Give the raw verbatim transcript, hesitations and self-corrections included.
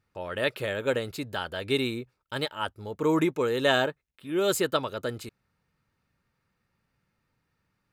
थोड्या खेळगड्यांची दादागिरी आनी आत्मप्रौढी पळयल्यार किळस येता म्हाका तांची.